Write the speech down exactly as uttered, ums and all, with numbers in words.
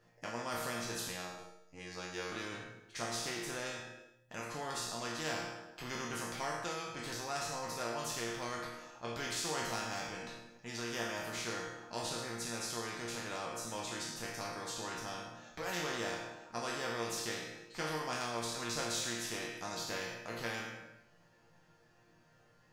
And one of my friends hits me up. He's like, yo, dude, you trying to skate today? And of course, I'm like, yeah. Can we go to a different park, though? Because the last time I went to that one skate park, a big story time happened. And he's like, yeah, man, for sure. Also, if you haven't seen that story, go check it out. It's the most recent TikTok girl story time. But anyway, yeah. I'm like, yeah, bro, let's skate. He comes over to my house, and we just had a street skate on this day, okay?